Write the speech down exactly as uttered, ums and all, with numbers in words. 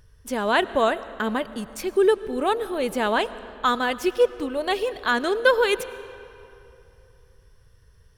যাওয়ার পর আমার ইচ্ছেগুলো পূরণ হয়ে যাওয়ায় আমার যে কি তুলনাহীন আনন্দ হয়েছে!